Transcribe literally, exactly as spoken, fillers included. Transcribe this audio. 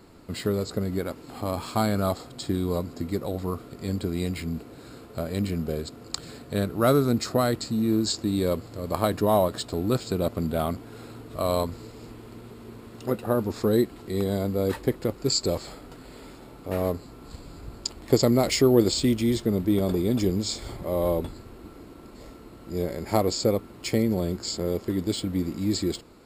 I'm sure that's going to get up uh, high enough to um, to get over into the engine uh, engine bays. And rather than try to use the uh, the hydraulics to lift it up and down, um, went to Harbor Freight and I picked up this stuff uh, because I'm not sure where the C G is going to be on the engines, uh, yeah, and how to set up chain links. I uh, figured this would be the easiest.